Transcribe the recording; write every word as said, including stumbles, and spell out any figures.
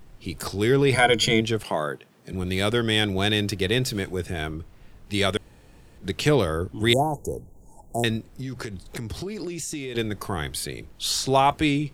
He clearly had a change of heart, and when the other man went in to get intimate with him, the other, the killer, reacted. And you could completely see it in the crime scene. Sloppy,